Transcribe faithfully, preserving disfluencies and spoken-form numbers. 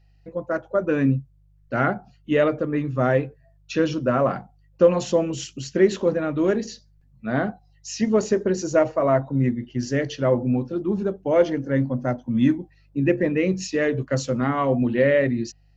em contato com a Dani, tá? E ela também vai te ajudar lá. Então, nós somos os três coordenadores, né? Se você precisar falar comigo e quiser tirar alguma outra dúvida, pode entrar em contato comigo, independente se é educacional, mulheres,